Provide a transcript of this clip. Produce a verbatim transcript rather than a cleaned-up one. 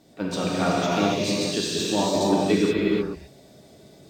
Happens on college campuses just as long as the bigger